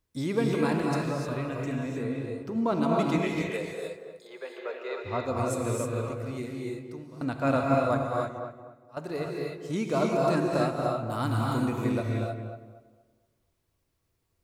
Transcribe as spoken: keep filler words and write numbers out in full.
Event manager ಪರಿಣತಿಯ ಮೇಲೆ ತುಂಬಾ ನಂಬಿಕೆ ಇದೆ. ಈವೆಂಟ್ ಬಗ್ಗೆ ಭಾಗವಹಿಸಿದವರ ಪ್ರತಿಕ್ರಿಯೆ ತುಂಬಾ ನಕಾರಾತ್ಮಕವಾಗಿದೆ. ಆದ್ರೆ ಹೀಗಾಗುತ್ತೆ ಅಂತ ನಾನು ಅನ್ಕೊಂಡಿರ್ಲಿಲ್ಲ.